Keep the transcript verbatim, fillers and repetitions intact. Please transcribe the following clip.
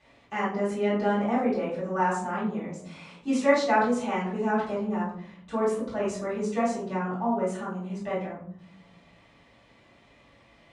and as he had done every day for the last nine years, he stretched out his hand without getting up towards the place where his dressing gown always hung in his bedroom.